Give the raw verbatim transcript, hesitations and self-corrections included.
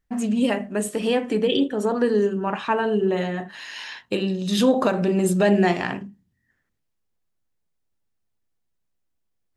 عدي بيها، بس هي ابتدائي تظل المرحلة ال- الجوكر بالنسبة لنا يعني.